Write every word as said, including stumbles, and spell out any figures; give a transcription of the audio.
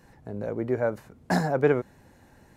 And uh, we do have a bit of